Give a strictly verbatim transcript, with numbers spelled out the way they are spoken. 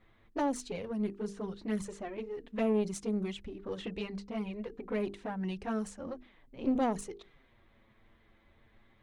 Last year, when it was thought necessary that very distinguished people should be entertained at the great family castle in Barset,